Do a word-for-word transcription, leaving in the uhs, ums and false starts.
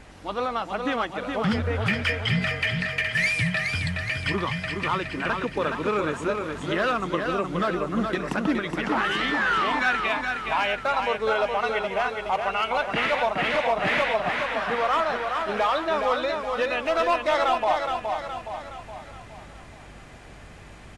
முதல்ல நான் சத்தியம் முருகா நாளைக்கு நடக்க போற குதிரை ரேஸ்ல ஏழாம் நம்பர் குதிரை முன்னாடி வரணும் எனக்கு சத்தியம் பண்ணி நான் எட்டாம் நம்பர் குதிரையில பணம் கேட்டீங்க அப்ப நாங்களா எங்க போறோம் எங்க போறோம் எங்க போறோம் இவரான இந்த ஆளுங்க என்ன என்னடா கேக்குறான்